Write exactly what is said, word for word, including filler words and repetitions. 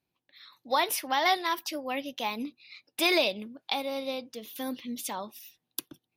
Once well enough to work again, Dillon edited the film himself.